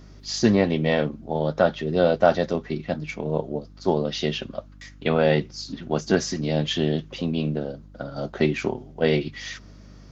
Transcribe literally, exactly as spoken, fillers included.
四年里面，我大觉得大家都可以看得出我做了些什么，因为我这四年是拼命的，呃，可以说为